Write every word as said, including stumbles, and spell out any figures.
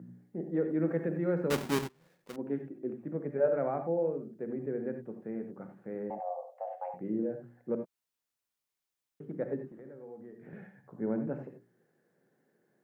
Yo, yo nunca he entendido eso, porque como que el, el tipo que te da trabajo te permite vender tu té, tu café, tu pilla, los que hay chilena, como que, como que maldita sea.